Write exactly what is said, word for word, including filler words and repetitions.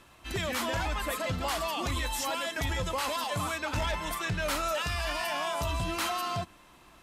You never take a loss when you're trying to be the boss. And when the rivals in the hood